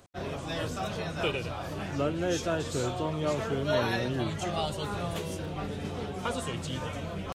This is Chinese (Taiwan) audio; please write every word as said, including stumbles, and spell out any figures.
对对对，人类在水中要学美人语。一句话说，它是随机的。